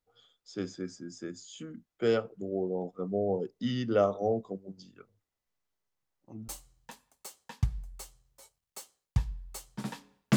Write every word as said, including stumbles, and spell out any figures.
C'est c'est c'est c'est super drôle, hein, vraiment, heu, hilarant comme on dit, hein. Mmh.